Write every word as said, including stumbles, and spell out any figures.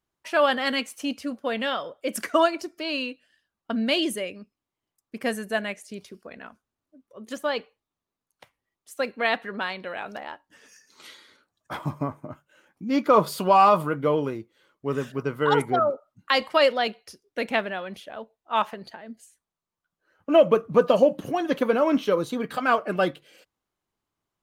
show on N X T two point oh. It's going to be amazing because it's N X T two point oh. Just like, just like wrap your mind around that. Nico Suave Rigoli with a with a very also, good. I quite liked the Kevin Owens show. Oftentimes. No, but but the whole point of the Kevin Owens show is he would come out and like